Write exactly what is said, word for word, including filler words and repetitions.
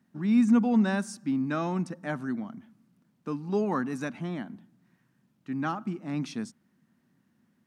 Reasonableness be known to everyone. The Lord is at hand. Do not be anxious.